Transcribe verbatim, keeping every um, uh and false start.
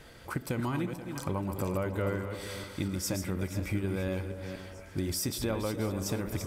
Crypto mining, along with the logo in the center of the computer there, the Citadel logo in the center of the